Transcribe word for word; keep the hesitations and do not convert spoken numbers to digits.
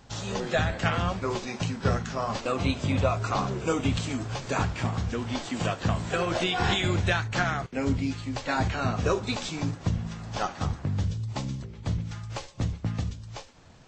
Q dot com. No D Q dot com. No D Q dot com. No D Q dot com. No D Q dot com. No D Q dot com. No D Q dot com. No D Q dot com.